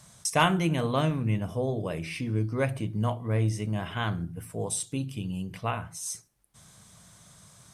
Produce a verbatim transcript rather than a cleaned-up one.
Standing alone in a hallway, she regretted not raising her hand before speaking in class.